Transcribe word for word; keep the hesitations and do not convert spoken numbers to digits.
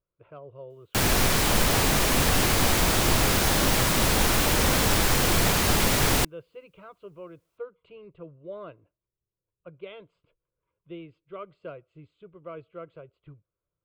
The hellhole is... The city council voted thirteen to one against these drug sites, these supervised drug sites, to